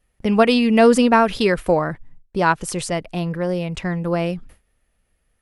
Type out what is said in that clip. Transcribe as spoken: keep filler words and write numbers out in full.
"Then what are you nosing about here for?" the officer said angrily and turned away.